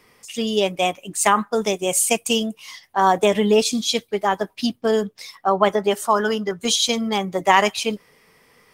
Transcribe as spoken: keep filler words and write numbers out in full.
and their example that they're setting, uh, their relationship with other people, uh, whether they're following the vision and the direction